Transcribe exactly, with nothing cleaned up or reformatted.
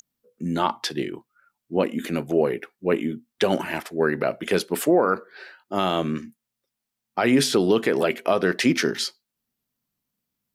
not to do, what you can avoid, what you don't have to worry about. Because before, um, I used to look at like other teachers